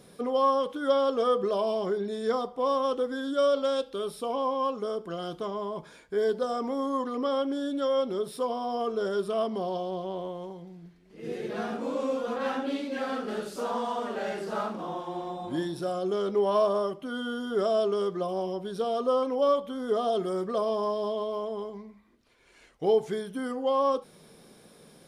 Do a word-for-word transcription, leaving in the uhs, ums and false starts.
Noir, tu as le blanc, il n'y a pas de violette sans le printemps, et d'amour, ma mignonne, sans les amants. Et d'amour, ma mignonne, sans les amants. Visa le noir, tu as le blanc, visa le noir, tu as le blanc. Ô fils du roi,